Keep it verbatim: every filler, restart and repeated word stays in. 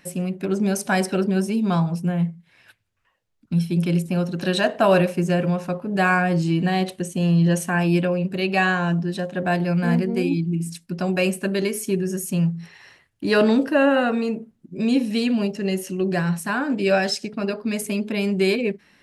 assim, muito pelos meus pais, pelos meus irmãos, né? Enfim, que eles têm outra trajetória, fizeram uma faculdade, né? Tipo assim, já saíram empregados, já trabalham na área Uhum. deles, tipo, tão bem estabelecidos, assim. E eu nunca me, me vi muito nesse lugar, sabe? Eu acho que quando eu comecei a empreender,